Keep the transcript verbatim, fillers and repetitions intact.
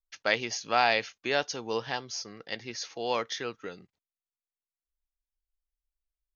by his wife Beate Wilhelmsen and his four children.